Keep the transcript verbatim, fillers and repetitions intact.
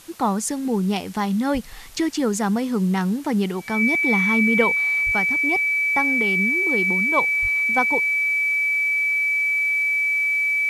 có sương mù nhẹ vài nơi, trưa chiều giảm mây hửng nắng và nhiệt độ cao nhất là hai mươi độ và thấp nhất tăng đến mười bốn độ. Và cụ